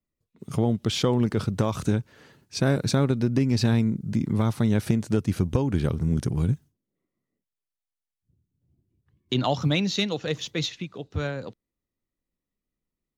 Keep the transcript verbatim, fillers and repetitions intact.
gewoon persoonlijke gedachten. Zou, zouden er dingen zijn die, waarvan jij vindt dat die verboden zouden moeten worden? In algemene zin of even specifiek op... Uh, op...